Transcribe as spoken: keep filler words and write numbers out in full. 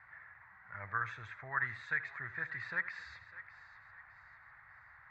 uh, verses forty-six through fifty-six.